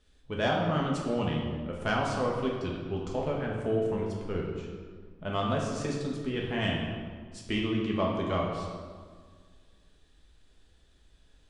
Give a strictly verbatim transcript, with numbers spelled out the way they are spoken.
Without a moment's warning, a fowl so afflicted will totter and fall from its perch, and unless assistance be at hand, speedily give up the ghost.